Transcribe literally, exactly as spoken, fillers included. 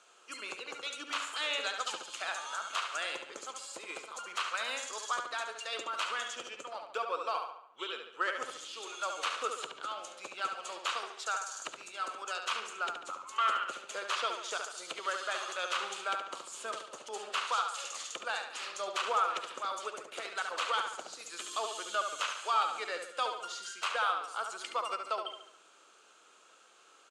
You mean anything you be saying? Like, I'm just capping. I be playing, bitch. I'm serious. I don't be playing. So if I die today, my grandchildren know I'm double law. Willie the bread, pussy shooting over pussy. I don't D-yam with no toe chop. D-yam with that moolah. That choke chop. Then get right back to that moolah. I'm simple, full Mufasa. Black, no wallet. While with the K like a roster. She just open up and wild, get that throat when she see dollars. I just fuck her throat.